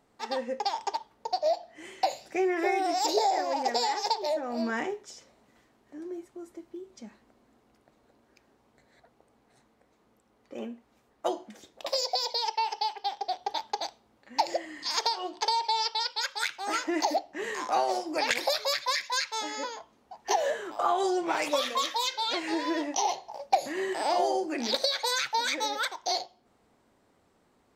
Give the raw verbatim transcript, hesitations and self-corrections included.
It's kind of hard to feed her when you're laughing so much. How am I supposed to feed you? Dane. Oh! Oh. Oh goodness. Oh my goodness. Oh goodness.